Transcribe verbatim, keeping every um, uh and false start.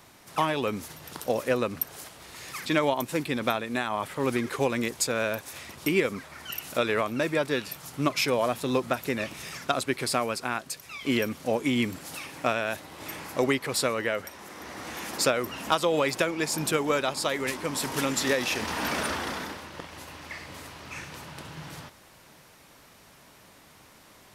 Ilam or Ilum. Do you know what, I'm thinking about it now, I've probably been calling it uh, Eyam earlier on. Maybe I did, I'm not sure, I'll have to look back in it. That was because I was at Eyam or Eyam uh, a week or so ago. So, as always, don't listen to a word I say when it comes to pronunciation.